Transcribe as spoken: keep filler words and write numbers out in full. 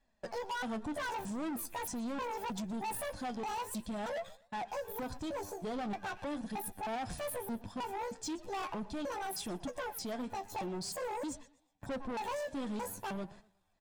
Recouvre essayant du bureau central de l'Éducation à exhorter fidèles à ne pas perdre espoir face aux épreuves multiples auxquelles la nation tout entière est actuellement soumise. Propos altérés par